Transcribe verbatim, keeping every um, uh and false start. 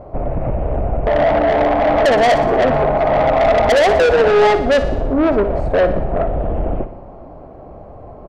I don't think we had this music store before.